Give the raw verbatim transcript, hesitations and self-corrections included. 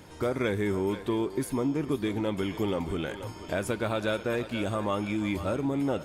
कर रहे हो तो इस मंदिर को देखना बिल्कुल न भूलें। ऐसा कहा जाता है कि यहाँ मांगी हुई हर मन्नत